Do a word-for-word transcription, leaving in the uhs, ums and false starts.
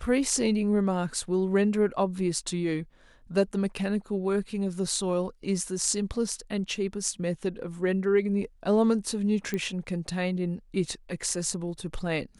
Preceding remarks will render it obvious to you that the mechanical working of the soil is the simplest and cheapest method of rendering the elements of nutrition contained in it accessible to plants.